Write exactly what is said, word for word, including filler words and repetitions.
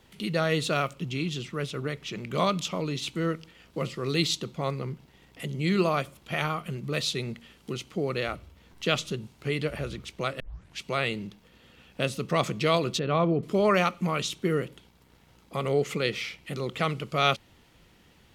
Fifty days after Jesus' resurrection, God's Holy Spirit was released upon them, and new life, power and blessing was poured out, just as Peter has expla- explained. As the prophet Joel had said, I will pour out my Spirit on all flesh, and it will come to pass